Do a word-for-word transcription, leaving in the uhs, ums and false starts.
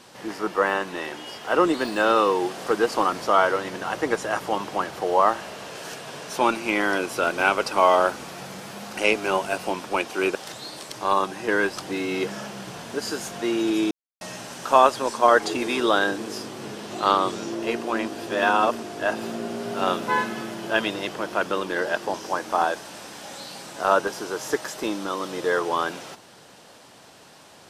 These are the brand names. I don't even know for this one. I'm sorry, I don't even know. I think it's F one point four. This one here is an Avatar eight mil F one point three. Um, here is the. This is the Cosmocard T V lens. Um, eight point five f. Um, I mean eight point five millimeter f one point five. Uh, this is a sixteen millimeter one.